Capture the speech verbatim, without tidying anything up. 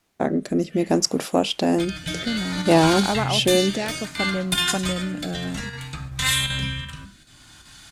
sagen, kann ich mir ganz gut vorstellen. Genau. Ja, aber auch schön. Die Stärke von dem, von dem äh,